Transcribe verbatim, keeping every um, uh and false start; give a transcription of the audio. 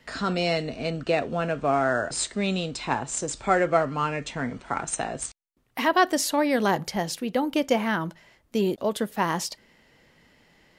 come in and get one of our screening tests as part of our monitoring process. How about the Sawyer Lab test? We don't get to have the ultra-fast